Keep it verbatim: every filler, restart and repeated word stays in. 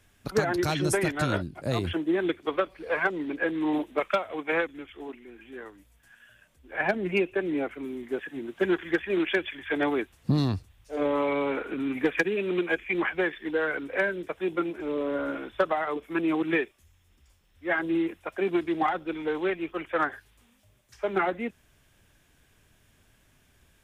يعني قال نستقيل. باش نبين لك بالضبط الاهم من انه بقاء او ذهاب مسؤول جهوي. الاهم هي التنميه في القصرين، التنميه في القصرين ما مشاتش لسنوات. امم آه القصرين من ألفين وأحد عشر الى الان تقريبا آه سبعه او ثمانيه ولات. يعني تقريبا بمعدل والي كل سنه. فما عديد